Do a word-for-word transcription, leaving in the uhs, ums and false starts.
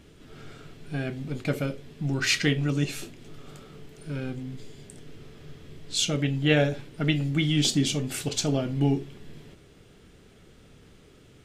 um, and give it more strain relief. Um, so I mean, yeah, I mean we use these on Flotilla and Moat.